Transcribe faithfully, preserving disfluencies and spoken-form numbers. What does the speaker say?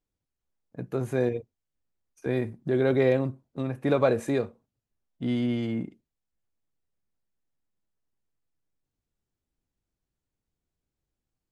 Entonces, sí, yo creo que es un, un estilo parecido. Y